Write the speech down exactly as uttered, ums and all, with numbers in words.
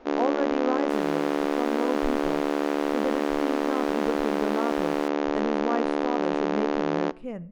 already rising there to come no people, so that it pleased not Edith and Donatus that his wife's father should make him their kin.